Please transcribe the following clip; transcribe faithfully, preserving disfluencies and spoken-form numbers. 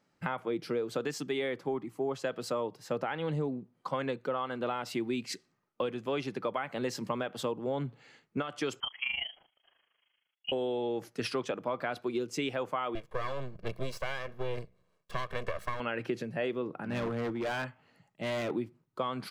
halfway through. So this will be our thirty-first episode. So to anyone who kind of got on in the last few weeks, I'd advise you to go back and listen from episode one, not just of the structure of the podcast, but you'll see how far we've grown. Like, we started with talking into a phone at the kitchen table, and now here we are. Uh, we've gone